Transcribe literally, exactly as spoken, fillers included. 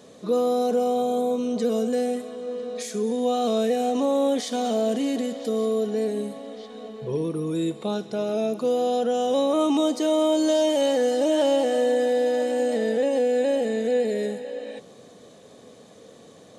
গরম জলে শুয়ায়া মশারির তোলে, বড়ই পাতা গরম জলে।